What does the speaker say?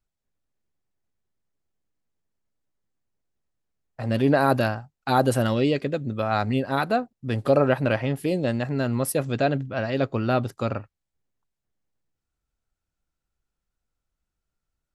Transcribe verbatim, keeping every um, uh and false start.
احنا لينا قاعده قاعده سنويه كده، بنبقى عاملين قاعده بنقرر احنا رايحين فين، لان احنا المصيف بتاعنا بيبقى العيله كلها بتقرر.